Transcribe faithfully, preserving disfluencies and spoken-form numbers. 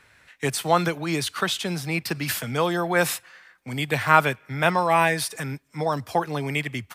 It's one that we as Christians need to be familiar with. We need to have it memorized, and more importantly, we need to be